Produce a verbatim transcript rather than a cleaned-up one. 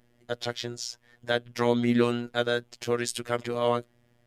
attractions that draw millions other tourists to come to our